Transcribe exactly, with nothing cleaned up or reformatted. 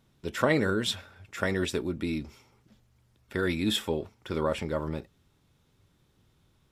The trainers, trainers that would be very useful to the Russian government